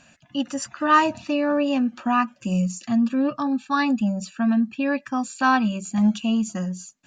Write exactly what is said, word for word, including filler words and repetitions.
It described theory and practice, and drew on findings from empirical studies and cases.